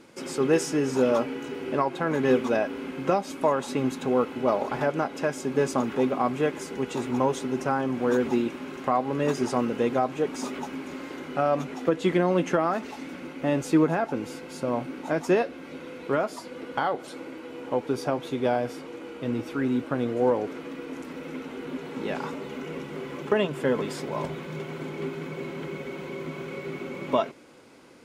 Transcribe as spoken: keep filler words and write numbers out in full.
So this is uh, an alternative that thus far seems to work well. I have not tested this on big objects, which is most of the time where the problem is, is on the big objects. Um, but you can only try and see what happens. So that's it. Russ, out. Hope this helps you guys in the three D printing world. Yeah. Printing fairly slow. But